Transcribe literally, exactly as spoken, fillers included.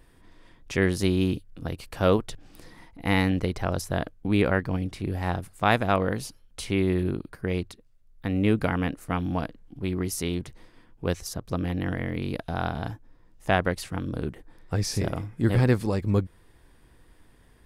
jersey, like coat, and they tell us that we are going to have five hours to create a new garment from what we received with supplementary uh, fabrics from Mood. I see. So You're it, kind of like... Mag-